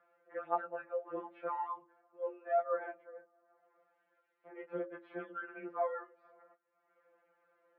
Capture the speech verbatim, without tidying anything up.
God, like a little child, will never enter it. And he took the children in his arms.